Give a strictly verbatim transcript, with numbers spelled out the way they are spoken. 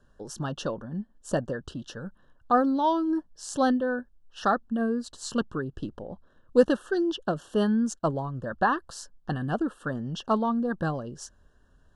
My children," said their teacher, "are long, slender, sharp-nosed, slippery people, with a fringe of fins along their backs and another fringe along their bellies.